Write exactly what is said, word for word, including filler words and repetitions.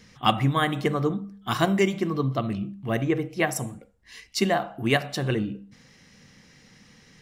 അഭിമാനിക്കുന്നതും അഹങ്കരിക്കുന്നതും തമ്മിൽ വലിയ വ്യത്യാസമുണ്ട്. ചില ഉയർച്ചകളിൽ